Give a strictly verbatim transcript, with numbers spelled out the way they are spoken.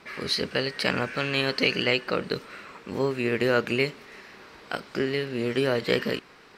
उससे पहले चैनल पर नहीं हो तो एक लाइक कर दो। वो वीडियो अगले अगले वीडियो आ जाएगा।